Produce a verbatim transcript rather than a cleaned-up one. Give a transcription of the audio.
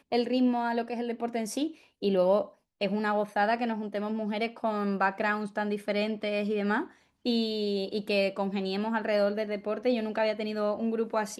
el ritmo a lo que es el deporte en sí. Y luego es una gozada que nos juntemos mujeres con backgrounds tan diferentes y demás y, y que congeniemos alrededor del deporte. Yo nunca había tenido un grupo así.